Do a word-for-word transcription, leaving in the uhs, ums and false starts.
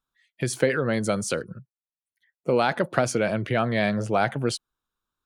His fate remains uncertain. The lack of precedent and Pyongyang's lack of respect